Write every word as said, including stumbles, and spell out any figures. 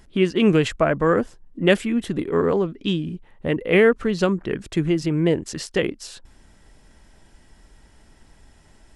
He is English by birth, nephew to the Earl of E, and heir presumptive to his immense estates.